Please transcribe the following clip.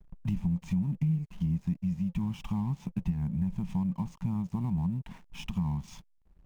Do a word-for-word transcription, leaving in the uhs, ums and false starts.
Die Funktion erhielt Jesse Isidor Strauss, der Neffe von Oskar Solomon Strauss.